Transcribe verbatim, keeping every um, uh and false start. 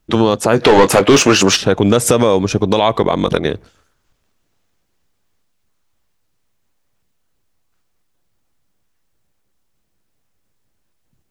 انتوا ما اتساعدتوا ما اتساعدتوش، مش مش هيكون ده السبب او مش هيكون ده العقب عامة يعني.